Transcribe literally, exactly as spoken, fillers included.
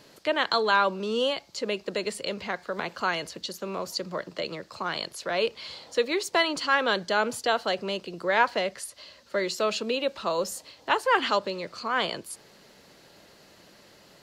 gonna allow me to make the biggest impact for my clients, which is the most important thing, your clients, right? So if you're spending time on dumb stuff like making graphics for your social media posts, that's not helping your clients.